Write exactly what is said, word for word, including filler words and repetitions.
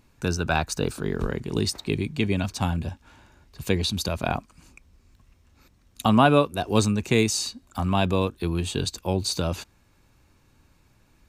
as the backstay for your rig. At least give you give you enough time to to figure some stuff out. On my boat, that wasn't the case. On my boat, it was just old stuff.